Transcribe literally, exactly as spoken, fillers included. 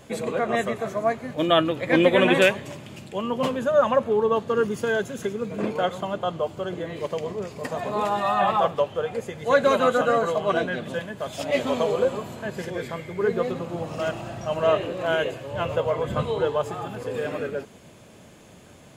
অন্য অন্য কোনো বিষয়ে অন্য কোনো বিষয়ে আমার পৌর দপ্তরের বিষয় আছে, সেগুলো তিনি তার সঙ্গে তার দপ্তরে গিয়ে আমি কথা বলবো, কথা বলবো তার দপ্তরে গিয়ে সেই উন্নয়নের বিষয় নিয়ে তার সঙ্গে কথা বলে সেক্ষেত্রে শান্তিপুরে যতটুকু উন্নয়ন আমরা আনতে পারবো শান্তিপুরের বাসীর জন্য সেটাই আমাদের কাছে।